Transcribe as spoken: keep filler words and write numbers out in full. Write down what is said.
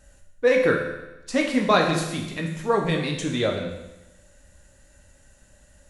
Baker, take him by his feet and throw him into the oven.